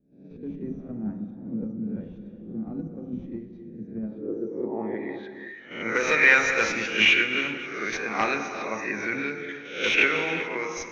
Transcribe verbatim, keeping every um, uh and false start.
Du stehst verneint und das ist recht. Und alles, was entsteht, ist wertlos. Besser wär's, dass ich bestünde, durch denn alles, was ihr Sünde, Zerstörung, kurz